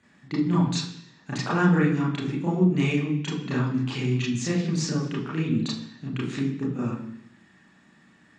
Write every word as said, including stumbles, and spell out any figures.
did not, and clambering up to the old nail, took down the cage and set himself to clean it and to feed the bird.